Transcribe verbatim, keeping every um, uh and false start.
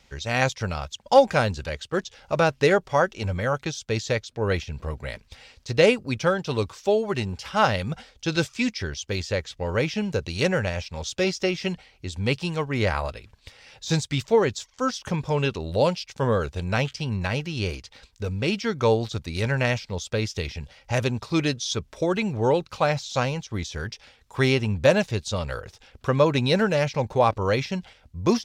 astronauts, all kinds of experts about their part in America's space exploration program. Today, we turn to look forward in time to the future space exploration that the International Space Station is making a reality. Since before its first component launched from Earth in nineteen ninety-eight, the major goals of the International Space Station have included supporting world-class science research, creating benefits on Earth, promoting international cooperation, boosting